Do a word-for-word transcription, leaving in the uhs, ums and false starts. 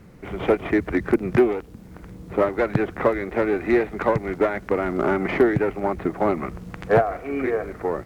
In such shape that he couldn't do it, so I've got to just call you and tell you that he hasn't called me back, but I'm I'm sure he doesn't want the appointment. Yeah, he uh, for